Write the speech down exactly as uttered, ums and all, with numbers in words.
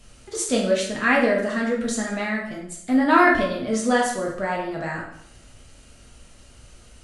distinguished than either of the one hundred percent Americans, and in our opinion is less worth bragging about.